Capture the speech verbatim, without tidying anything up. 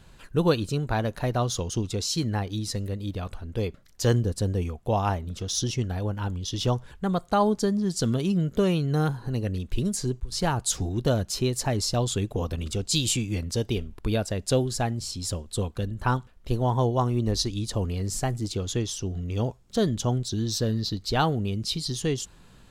如果已经排了开刀手术，就信赖医生跟医疗团队，真的真的有挂碍，你就私讯来问阿明师兄。那么刀针是怎么应对呢？那个你平时不下厨的，切菜削水果的，你就继续远着点，不要在周三洗手做羹汤。天光后旺运的是乙丑年三十九岁属牛，正冲值日生是甲午年七十岁